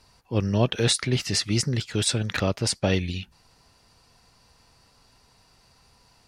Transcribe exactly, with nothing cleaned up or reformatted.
und nordöstlich des wesentlich größeren Kraters Bailly.